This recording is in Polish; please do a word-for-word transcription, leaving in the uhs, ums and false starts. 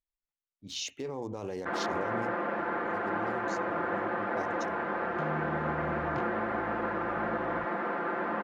I śpiewał dalej jak szalony, nadymając swoim uparciem.